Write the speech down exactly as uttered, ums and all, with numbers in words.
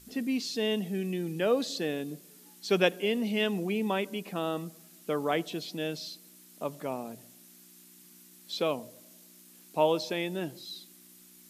to be sin who knew no sin, so that in him we might become the righteousness of God. So, Paul is saying this.